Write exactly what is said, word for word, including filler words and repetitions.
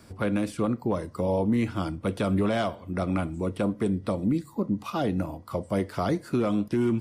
ภายในสวนกล้วยก็มีห่านประจำอยู่แล้วดังนั้นบ่จำเป็นต้องมีคนภายนอกเข้าไปขายเครื่องดื่ม